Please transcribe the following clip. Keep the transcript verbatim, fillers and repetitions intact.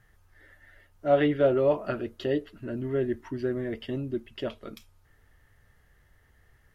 Arrive alors, avec Kate, la nouvelle épouse américaine de Pinkerton.